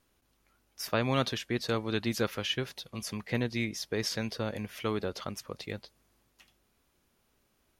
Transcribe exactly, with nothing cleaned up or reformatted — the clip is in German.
Zwei Monate später wurde dieser verschifft und zum Kennedy Space Center in Florida transportiert.